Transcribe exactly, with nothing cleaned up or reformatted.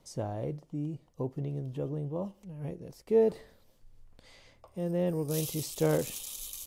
inside the opening in the juggling ball. All right, that's good. And then we're going to start